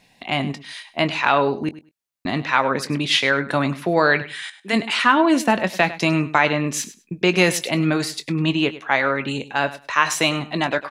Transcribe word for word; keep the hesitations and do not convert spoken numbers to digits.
and and how and power is going to be shared going forward, then how is that affecting Biden's biggest and most immediate priority of passing another